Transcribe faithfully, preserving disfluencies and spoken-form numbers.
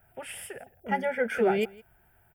不是，它就是属于